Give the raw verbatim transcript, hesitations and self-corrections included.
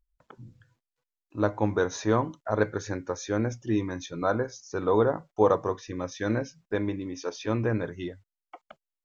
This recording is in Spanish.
La conversión a representaciones tridimensionales se logra por aproximaciones de minimización de energía.